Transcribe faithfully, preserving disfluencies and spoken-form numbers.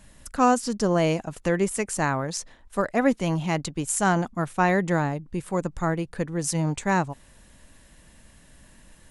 This caused a delay of thirty-six hours, for everything had to be sun or fire dried before the party could resume travel.